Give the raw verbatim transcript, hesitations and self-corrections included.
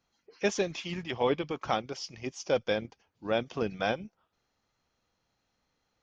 Es enthielt die heute bekanntesten Hits der Band Ramblin' Man.